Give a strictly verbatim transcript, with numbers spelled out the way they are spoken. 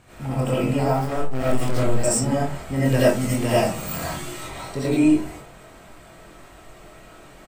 motor ini apa gasnya nyedak nyedak. Jadi